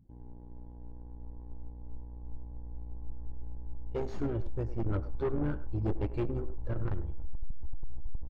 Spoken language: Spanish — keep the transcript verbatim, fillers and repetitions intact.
Es una especie nocturna y de pequeño tamaño.